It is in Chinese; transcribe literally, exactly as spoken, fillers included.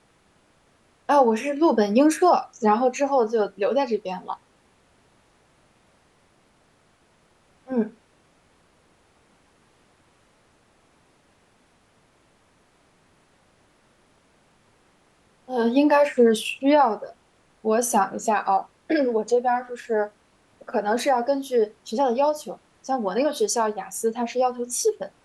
啊，我是陆本英硕，然后之后就留在这边了。嗯，呃，应该是需要的。我想一下啊，我这边儿就是可能是要根据学校的要求，像我那个学校雅思它是要求七分，